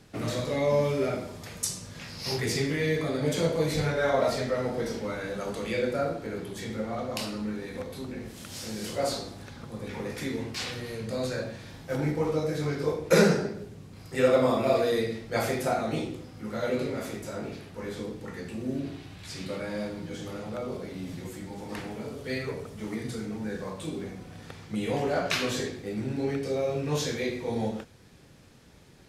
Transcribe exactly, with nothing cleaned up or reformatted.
Nosotros, la, aunque siempre, cuando hemos hecho exposiciones de ahora, siempre hemos puesto pues, la autoría de tal, pero tú siempre vas bajo el nombre de Costumbre, en nuestro caso, o del colectivo. Entonces, es muy importante sobre todo, y es lo que hemos hablado, de me afecta a mí, lo que haga el otro me afecta a mí. Por eso, porque tú, si tú eres, yo soy Manuel Gago y yo firmo como abogado, pero yo voy esto en nombre de Costumbre. Mi obra, no sé, en un momento dado no se ve como